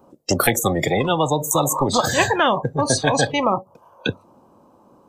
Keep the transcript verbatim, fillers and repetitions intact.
Du kriegst noch Migräne, aber sonst ist alles gut. Ja, genau. Das ist prima.